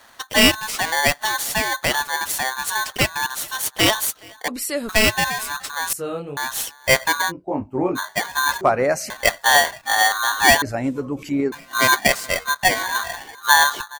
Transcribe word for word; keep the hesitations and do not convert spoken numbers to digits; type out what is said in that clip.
Observando um controle parece mais ainda do que